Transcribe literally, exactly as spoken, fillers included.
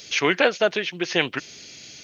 Schulter ist natürlich ein bisschen blöd.